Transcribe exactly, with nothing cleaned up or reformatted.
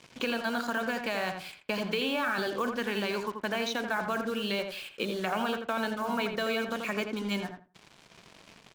مشكلة إن أنا أخرّجها ك كهدية على الorder اللي هيخرج، فده هيشجّع برضه ال العُملا بتوعنا إن هم يبدؤوا ياخدوا الحاجات مننا.